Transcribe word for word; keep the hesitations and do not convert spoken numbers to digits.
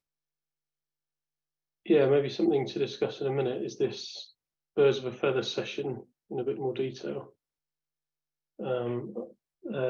Yeah, maybe something to discuss in a minute is this birds of a feather session in a bit more detail. Um, uh,